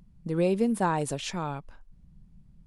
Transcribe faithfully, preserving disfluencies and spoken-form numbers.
The raven's eyes are sharp.